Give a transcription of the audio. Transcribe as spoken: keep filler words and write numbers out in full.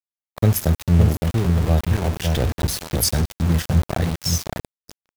Konstantinopel war die Hauptstadt des byzantinischen Reichs.